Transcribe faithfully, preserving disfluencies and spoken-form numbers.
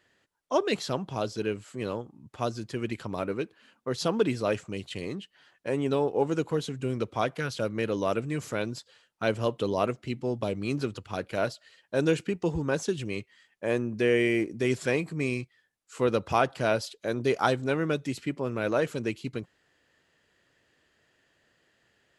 I'll make some positive, you know, positivity come out of it, or somebody's life may change. And, you know, over the course of doing the podcast, I've made a lot of new friends. I've helped a lot of people by means of the podcast. And there's people who message me and they they thank me for the podcast. And they I've never met these people in my life, and they keep in